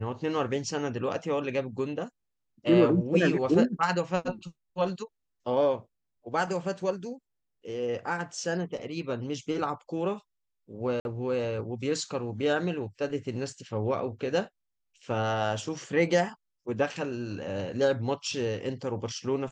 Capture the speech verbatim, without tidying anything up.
هو اتنين واربعين سنة دلوقتي، هو اللي جاب الجون ده. آه اتنين واربعين سنه ووفاة الاثنين. بعد وفاة والده. اه وبعد وفاة والده آه قعد سنة تقريبا مش بيلعب كورة، و... و... وبيسكر وبيعمل، وابتدت الناس تفوقه وكده. فشوف رجع ودخل، آه لعب ماتش انتر وبرشلونة